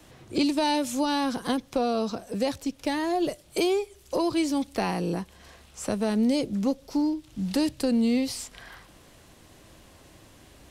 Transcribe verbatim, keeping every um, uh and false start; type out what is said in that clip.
Il va avoir un port vertical et horizontal. Ça va amener beaucoup de tonus